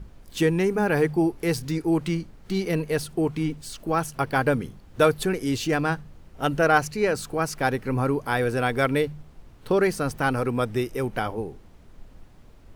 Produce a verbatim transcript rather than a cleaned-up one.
चेन्नईमा रहेको SDOT TNSOT squash अकादमी दक्षिण एसियामा अन्तर्राष्ट्रिय स्क्वास कार्यक्रमहरू आयोजना गर्ने थोरै संस्थानहरूमध्ये एउटा हो।